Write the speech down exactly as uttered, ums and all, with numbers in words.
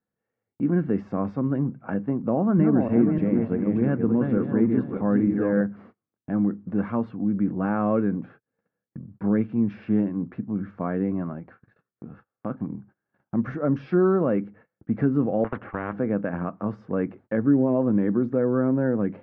even if they saw something, I think all the neighbors no, hated James. Like, we had the most outrageous parties there, and we're, the house would be loud and breaking shit, and people would be fighting, and like, fucking, I'm I'm sure like because of all the traffic at the house, like everyone, all the neighbors that were around there, like